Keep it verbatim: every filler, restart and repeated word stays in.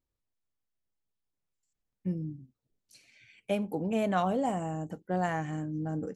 Ừ. Em cũng nghe nói là thực ra là, là nổi